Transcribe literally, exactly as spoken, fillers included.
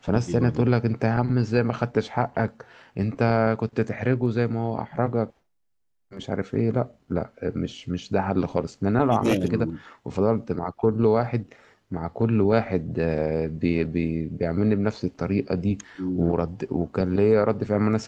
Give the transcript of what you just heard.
فناس ايوه تانية تقول لك انت يا عم ازاي ما خدتش حقك، انت كنت تحرجه زي ما هو احرجك، مش عارف ايه. لا لا، مش مش ده حل خالص، لان انا لو عملت كده ايوه وفضلت مع كل واحد، مع كل واحد آه، بي بي بيعاملني بنفس الطريقة دي، ورد وكان ليا رد فعل، ما انا